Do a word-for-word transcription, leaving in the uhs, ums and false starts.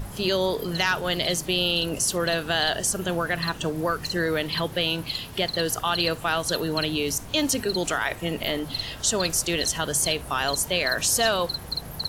feel that one as being sort of uh, something we're going to have to work through and helping get those audio files that we want to use into Google Drive and, and showing students how to save files there. So